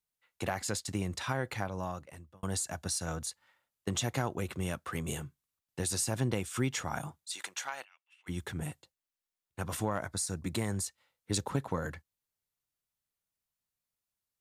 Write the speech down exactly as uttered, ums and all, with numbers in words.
Get access to the entire catalog and bonus episodes, then check out Wake Me Up Premium. There's a seven-day free trial, so you can try it out before you commit. Now, before our episode begins, here's a quick word